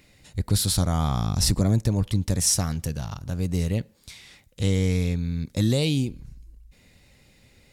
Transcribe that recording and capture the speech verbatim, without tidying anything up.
e questo sarà sicuramente molto interessante da, da vedere. E, e lei